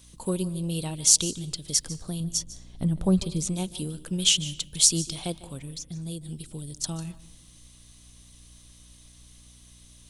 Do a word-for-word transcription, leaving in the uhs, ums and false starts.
accordingly made out a statement of his complaints, and appointed his nephew a commissioner to proceed to headquarters and lay them before the Tsar.